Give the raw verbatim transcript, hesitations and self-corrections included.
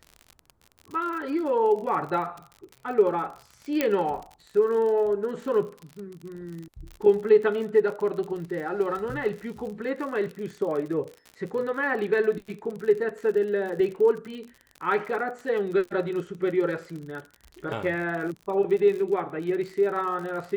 Ma io, guarda, allora, sì e no, sono, non sono mm, completamente d'accordo con te. Allora, non è il più completo, ma è il più solido. Secondo me, a livello di completezza del- dei colpi, Alcaraz è un gradino superiore a Sinner. Perché Ah, lo stavo vedendo, guarda, ieri sera nella